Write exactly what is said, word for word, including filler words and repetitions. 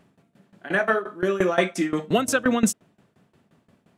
I never really liked you. Once everyone's...